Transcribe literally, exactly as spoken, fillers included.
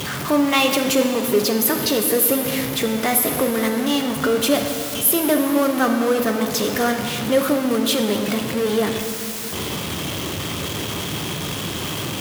Hôm nay trong chuyên mục về chăm sóc trẻ sơ sinh, chúng ta sẽ cùng lắng nghe một câu chuyện. Xin đừng hôn vào môi và mặt trẻ con nếu không muốn chuyển bệnh thật nguy hiểm.